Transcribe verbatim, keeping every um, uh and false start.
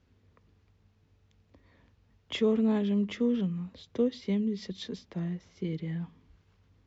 черная жемчужина сто семьдесят шестая серия